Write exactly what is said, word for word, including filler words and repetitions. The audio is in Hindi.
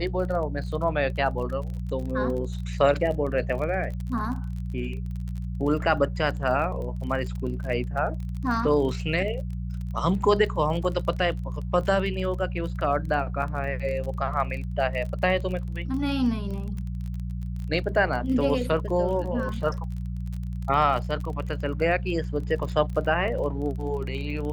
नहीं बोल रहा हूँ मैं, सुनो मैं क्या बोल रहा हूँ। तो हाँ सर क्या बोल रहे थे पता है हाँ कि स्कूल का बच्चा था, वो हमारे स्कूल का ही था। हाँ तो उसने हमको देखो, हमको तो पता है, पता भी नहीं होगा कि उसका अड्डा कहाँ है, वो कहाँ मिलता है, पता है तुम्हें कभी? नहीं नहीं नहीं नहीं पता ना। मुझे तो कैसे सर को पता होगा। हाँ सर को हाँ सर को पता चल गया कि इस बच्चे को सब पता है, और वो डेली वो